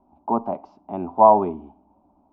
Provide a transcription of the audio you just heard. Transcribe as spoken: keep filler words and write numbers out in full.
Kotex, and Huawei.